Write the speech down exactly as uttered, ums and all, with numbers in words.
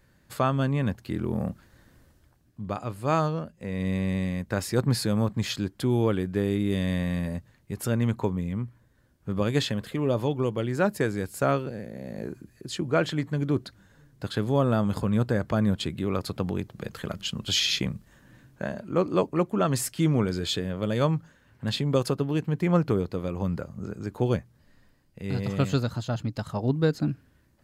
תופעה מעניינת, כאילו, בעבר, אה, תעשיות מסוימות נשלטו על ידי אה, יצרנים מקומיים, וברגע שהם התחילו לעבור גלובליזציה, זה יצר אה, איזשהו גל של התנגדות. תחשבו על המכוניות היפניות שהגיעו לארצות הברית בתחילת שנות ה-שישים. אה, לא, לא, לא כולם הסכימו לזה, ש... אבל היום אנשים בארצות הברית מתים על טויוטה ועל הונדה. זה, זה קורה. אתה חושב שזה חשש מתחרות בעצם?